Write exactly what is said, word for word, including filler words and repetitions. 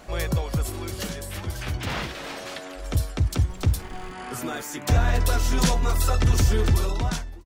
Мы это уже слышали, слышали. Знай, всегда это жило в нас от души было.